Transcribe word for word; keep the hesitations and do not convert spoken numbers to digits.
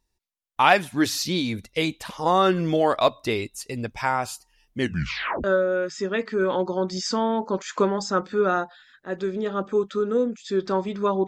I've received a ton more updates in the past maybe. Euh, c'est vrai qu'en grandissant, quand tu commences un peu à, à devenir un peu autonome, tu as envie de voir